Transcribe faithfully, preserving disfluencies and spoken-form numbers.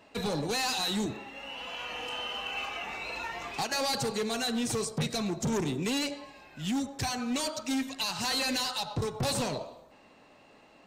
Where are you? Adawacho gemana nyiso Speaker Muturi ni you cannot give a higher a proposal